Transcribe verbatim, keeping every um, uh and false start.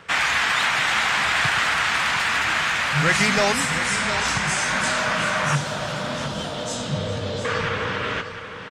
Reguilón.